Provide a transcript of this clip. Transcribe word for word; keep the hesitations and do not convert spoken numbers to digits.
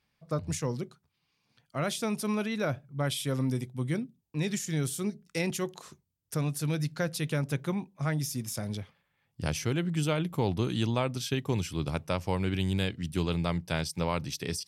atlatmış olduk. Araç tanıtımlarıyla başlayalım dedik bugün. Ne düşünüyorsun? En çok tanıtımı dikkat çeken takım hangisiydi sence? Ya şöyle bir güzellik oldu. Yıllardır şey konuşuluyordu. Hatta Formula birin yine videolarından bir tanesinde vardı. İşte eski